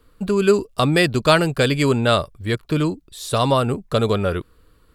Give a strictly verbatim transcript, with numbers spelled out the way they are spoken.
జంతువులు అమ్మే దుకాణం కలిగి ఉన్న వ్యక్తులు, సామాను కనుగొన్నారు.